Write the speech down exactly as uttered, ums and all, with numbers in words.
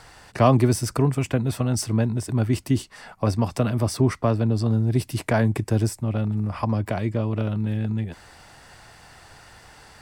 Klar, ein gewisses Grundverständnis von Instrumenten ist immer wichtig, aber es macht dann einfach so Spaß, wenn du so einen richtig geilen Gitarristen oder einen Hammergeiger oder eine, eine